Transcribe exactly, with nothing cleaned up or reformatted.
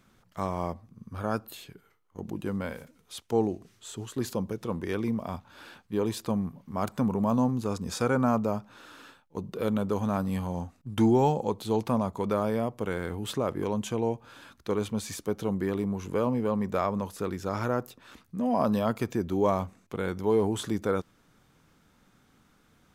A hrať ho budeme spolu s huslistom Petrom Bielým a violistom Martinom Rumanom. Zaznie serenáda od Erne Dohnányho, duo od Zoltána Kodája pre husle a violončelo, ktoré sme si s Petrom Bielým už veľmi, veľmi dávno chceli zahrať. No a nejaké tie duá pre dvojo huslí teraz